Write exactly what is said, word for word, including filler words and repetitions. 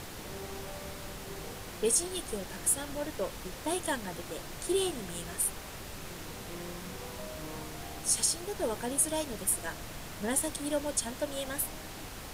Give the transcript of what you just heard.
レジン液をたくさん盛ると立体感が出てきれいに見えます。写真だと分かりづらいのですが、紫色もちゃんと見えます。